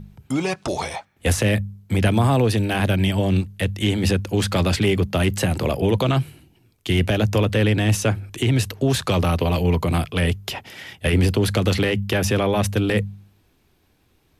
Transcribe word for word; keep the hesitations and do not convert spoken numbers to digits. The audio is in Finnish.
Yle Puhe. Ja se, mitä mä haluaisin nähdä, niin on, että ihmiset uskaltaisi liikuttaa itseään tuolla ulkona, kiipeillä tuolla telineissä. Ihmiset uskaltaa tuolla ulkona leikkiä. Ja ihmiset uskaltaisi leikkiä siellä lasten le-